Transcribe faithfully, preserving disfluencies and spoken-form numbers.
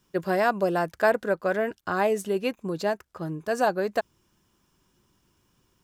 निर्भया बलात्कार प्रकरण आयज लेगीत म्हज्यांत खंत जागयता.